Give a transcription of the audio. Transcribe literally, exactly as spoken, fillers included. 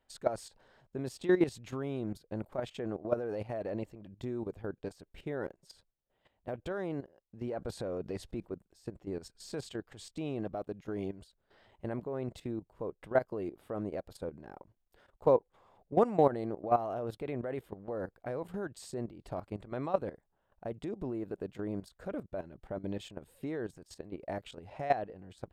discuss the mysterious dreams and question whether they had anything to do with her disappearance. Now, during the episode, they speak with Cynthia's sister, Christine, about the dreams, and I'm going to quote directly from the episode now. Quote, "One morning, while I was getting ready for work, I overheard Cindy talking to my mother. I do believe that the dreams could have been a premonition of fears that Cindy actually had in her